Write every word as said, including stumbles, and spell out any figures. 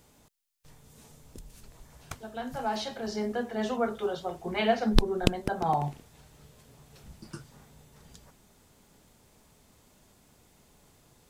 La planta baixa presenta tres obertures balconeres amb coronament de maó.